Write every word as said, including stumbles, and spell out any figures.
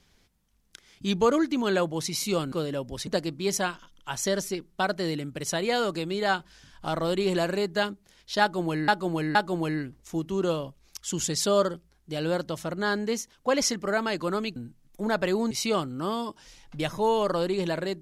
Y por último, en la oposición, de la oposición que empieza a hacerse parte del empresariado, que mira a Rodríguez Larreta ya como el, como el, como el futuro sucesor de Alberto Fernández. ¿Cuál es el programa económico? Una pregunta, ¿no? Viajó Rodríguez Larreta